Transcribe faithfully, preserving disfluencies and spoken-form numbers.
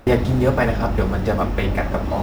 อย่ากินเยอะไปนะครับเดี๋ยวมันจะแบบไปกัดกระเพาะ